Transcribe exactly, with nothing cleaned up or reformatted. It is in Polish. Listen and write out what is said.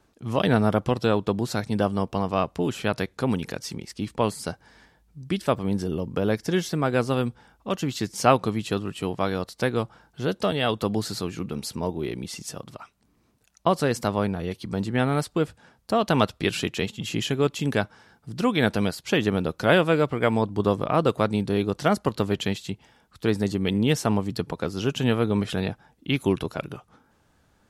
Wojna na raporty o autobusach niedawno opanowała półświatek komunikacji miejskiej w Polsce. Bitwa pomiędzy lobby elektrycznym a gazowym oczywiście całkowicie odwróciła uwagę od tego, że to nie autobusy są źródłem smogu i emisji C O dwa. O co jest ta wojna i jaki będzie miała na nas wpływ, to temat pierwszej części dzisiejszego odcinka. W drugiej natomiast przejdziemy do Krajowego Programu Odbudowy, a dokładniej do jego transportowej części, w której znajdziemy niesamowity pokaz życzeniowego myślenia i kultu cargo.